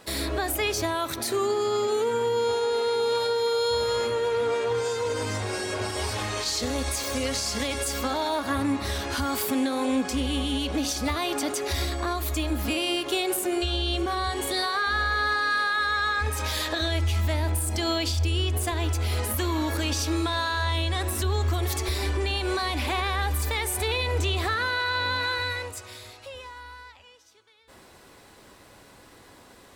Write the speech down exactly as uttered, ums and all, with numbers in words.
was ich auch tue. Schritt für Schritt voran, Hoffnung, die mich leitet, auf dem Weg ins Niemandsland. Rückwärts durch die Zeit suche ich meine Zukunft, nehm mein Herz fest in die Hand. Ja, ich will